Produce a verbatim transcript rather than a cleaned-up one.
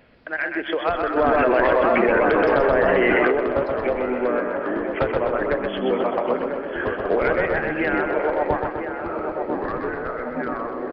أنا عندي سؤال واحد الله يعطيك قبل فترة كم أسبوع وعلينا أيام رمضان